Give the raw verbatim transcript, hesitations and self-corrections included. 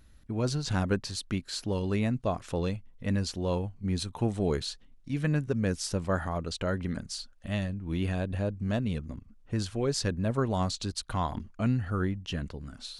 It was his habit to speak slowly and thoughtfully in his low, musical voice, even in the midst of our hottest arguments, and we had had many of them. His voice had never lost its calm, unhurried gentleness.